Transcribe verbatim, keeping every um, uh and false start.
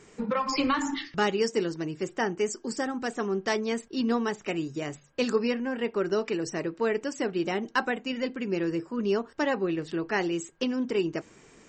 próximas. Varios de los manifestantes usaron pasamontañas y no mascarillas. El gobierno recordó que los aeropuertos se abrirán a partir del primero de junio para vuelos locales en un treinta por ciento.